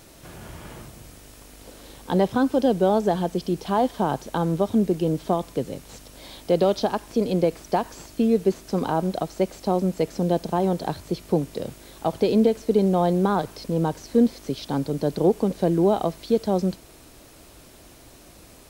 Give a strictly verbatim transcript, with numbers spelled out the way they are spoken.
An der Frankfurter Börse hat sich die Talfahrt am Wochenbeginn fortgesetzt. Der deutsche Aktienindex DAX fiel bis zum Abend auf sechstausendsechshundertdreiundachtzig Punkte. Auch der Index für den neuen Markt, NEMAX fünfzig, stand unter Druck und verlor auf viertausend